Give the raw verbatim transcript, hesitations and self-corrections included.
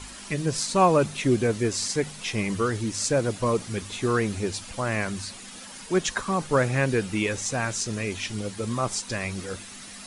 In the solitude of his sick chamber he set about maturing his plans, which comprehended the assassination of the mustanger,